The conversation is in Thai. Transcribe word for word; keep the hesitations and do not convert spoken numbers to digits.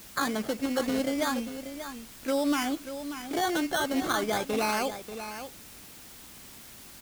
อ่านหนังสือพิมพ์บดีหรือยังรู้ไหมเรื่องนั้นกลายเป็นข่าวใหญ่ไปแล้ว